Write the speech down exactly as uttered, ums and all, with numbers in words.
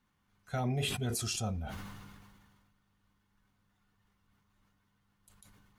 Kam nicht mehr zustande.